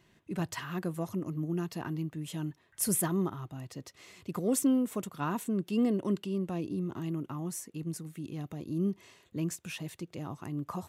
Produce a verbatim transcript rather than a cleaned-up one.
über Tage, Wochen und Monate an den Büchern zusammenarbeitet. Die großen Fotografen gingen und gehen bei ihm ein und aus, ebenso wie er bei ihnen. Längst beschäftigt er auch einen Koch